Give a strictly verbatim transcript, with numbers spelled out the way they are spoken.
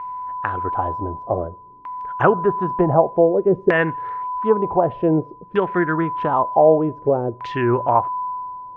advertisements on. I hope this has been helpful. Like I said, if you have any questions, feel free to reach out. Always glad to offer.